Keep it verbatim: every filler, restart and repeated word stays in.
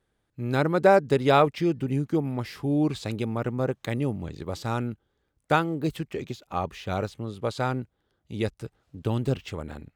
نرمدا دٔریاو چھُ دُنیاہُک مشہوٗر سنگ مرمر کٔنٮ۪و مٔنٛزۍ وسان تنگ گٔژھِتھ چھُ أکِس آبشارس منٛز وسان یتھ دھوندھر چھِ وَنان۔